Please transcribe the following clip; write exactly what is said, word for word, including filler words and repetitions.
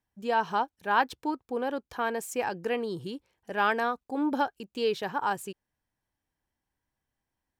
द्याः राजपूत पुनरुत्थानस्य अग्रणीः राणा कुम्भ इत्येषः आसीत्।